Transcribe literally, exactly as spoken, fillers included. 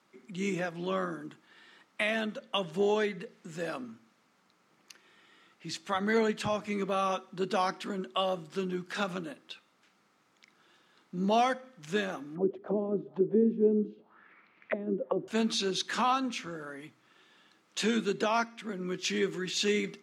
ye have learned, and avoid them. He's primarily talking about the doctrine of the new covenant. Mark them, which cause divisions and offenses contrary to the doctrine which ye have received,